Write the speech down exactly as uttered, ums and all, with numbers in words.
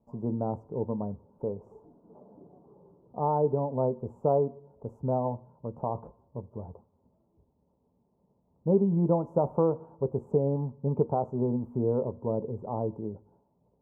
oxygen mask over my face. I don't like the sight, the smell, or talk of blood. Maybe you don't suffer with the same incapacitating fear of blood as I do.